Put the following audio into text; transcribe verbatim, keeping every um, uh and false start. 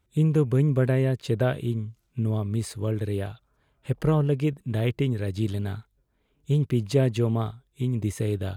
ᱤᱧ ᱫᱚ ᱵᱟᱹᱧ ᱵᱟᱰᱟᱭᱟ ᱪᱮᱫᱟᱜ ᱤᱧ ᱱᱚᱶᱟ ᱢᱤᱥ ᱳᱣᱟᱨᱞᱰ ᱨᱮᱭᱟᱜ ᱦᱮᱯᱨᱟᱣ ᱞᱟᱹᱜᱤᱫ ᱰᱟᱭᱮᱴ ᱤᱧ ᱨᱟᱹᱡᱤ ᱞᱮᱱᱟ ᱾ ᱤᱧ ᱯᱤᱡᱡᱟ ᱡᱚᱢᱟᱜ ᱤᱧ ᱫᱤᱥᱟᱹᱭᱮᱫᱟ ᱾